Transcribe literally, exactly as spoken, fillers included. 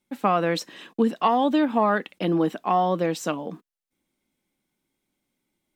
fathers with all their heart and with all their soul.